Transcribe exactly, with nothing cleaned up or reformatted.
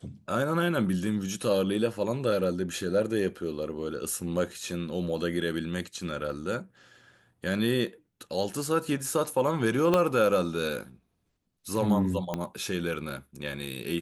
Aynen aynen, bildiğim vücut ağırlığıyla falan da herhalde bir şeyler de yapıyorlar böyle ısınmak için, o moda girebilmek için herhalde. Yani altı saat yedi saat falan veriyorlardı herhalde zaman Hmm. zaman şeylerine, yani